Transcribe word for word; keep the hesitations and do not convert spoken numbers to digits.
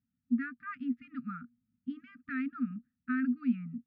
ᱫᱟᱠᱟ ᱤᱥᱤᱱᱚᱜᱼᱟ, ᱤᱱᱟᱹ ᱛᱟᱭᱱᱚᱢ ᱟᱬᱜᱚᱭᱮᱱ᱾